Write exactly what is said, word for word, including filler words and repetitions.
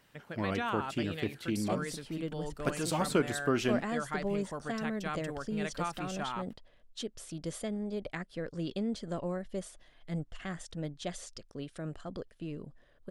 I quit more my like job, fourteen but, or you know, fifteen months. Of people going but there's also dispersion. Or as the boys clamored their pleased astonishment, Gypsy descended accurately into the orifice and passed majestically from public view,